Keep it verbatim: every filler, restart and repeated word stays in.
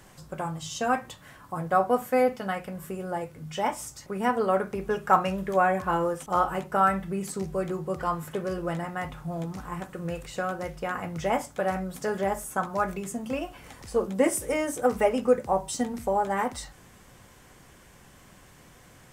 Put on a shirt on top of it and I can feel like dressed. We have a lot of people coming to our house. Uh, I can't be super duper comfortable when I'm at home. I have to make sure that yeah, I'm dressed, but I'm still dressed somewhat decently. So this is a very good option for that.